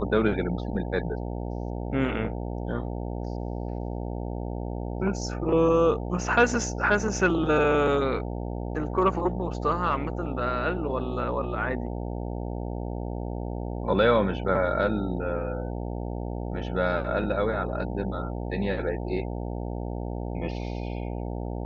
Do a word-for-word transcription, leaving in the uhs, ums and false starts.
الدوري غير الموسم اللي فات بس. امم بس ف... بس حاسس حاسس ال الكرة في أوروبا مستواها عامة بقى أقل ولا ولا عادي؟ والله هو مش بقى اقل مش بقى اقل قوي على قد ما الدنيا بقت ايه، مش